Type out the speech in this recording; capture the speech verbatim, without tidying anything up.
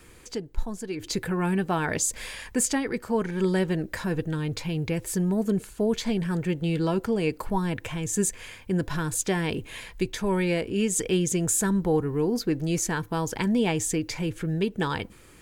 Tested positive to coronavirus. The state recorded eleven COVID nineteen deaths and more than fourteen hundred new locally acquired cases in the past day. Victoria is easing some border rules with New South Wales and the A C T from midnight.